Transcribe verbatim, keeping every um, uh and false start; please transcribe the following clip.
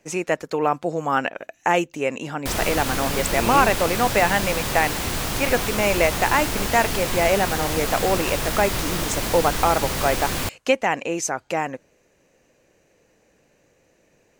siitä, että tullaan puhumaan äitien ihanista elämänohjeista. Ja Maaret oli nopea, hän nimittäin kirjoitti meille, että äitini tärkeimpiä elämänohjeita oli, että kaikki ihmiset ovat arvokkaita, ketään ei saa käännyttää